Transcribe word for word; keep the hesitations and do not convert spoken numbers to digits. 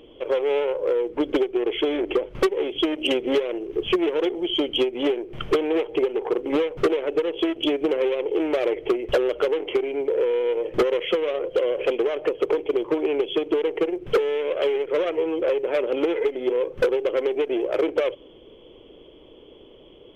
rabo guddiga doorashooyinka in ay soo jeediyaan sidii hore ugu soo jeediyeen in waqtiga la kordhiyo inay haddana soo jeedinayaan in maaragtay aan la qaban karin doorashada xildhibaan kasta konton iyo kow in la soo dooran karin oo ay rabaan in ay dhahaan ha loo celiyo oday dhaqameedyadii arrintaas